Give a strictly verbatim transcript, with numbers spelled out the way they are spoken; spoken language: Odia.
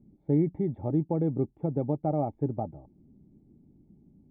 ସେଇଠି ଝରିପଡ଼େ ବୃକ୍ଷ ଦେବତାର ଆଶୀର୍ବାଦ।